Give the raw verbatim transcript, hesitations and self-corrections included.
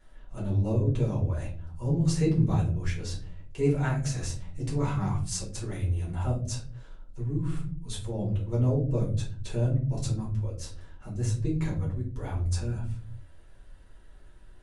and a low doorway, almost hidden by the bushes, gave access into a half-subterranean hut. The roof was formed of an old boat turned bottom upwards, and this had been covered with brown turf.